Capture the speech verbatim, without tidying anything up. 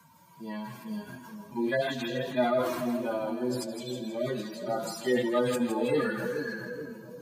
Yeah, yeah. We have to get out and uh, listen to some noises, not scared away from the Lord.